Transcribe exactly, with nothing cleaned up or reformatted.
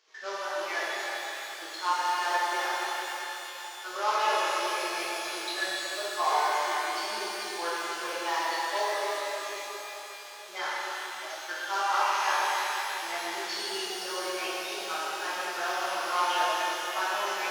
Go from here. The top is better down. Araujo was leaving it to return to football as he continues to work his way back to pole position. Now, as per top outside, and M U T V still remains keen on signing Raul Araujo.